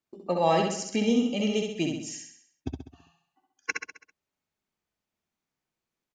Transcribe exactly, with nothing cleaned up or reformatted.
Avoid spilling any liquids.